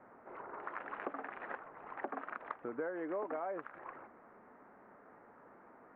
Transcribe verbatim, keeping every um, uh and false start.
So there you go, guys.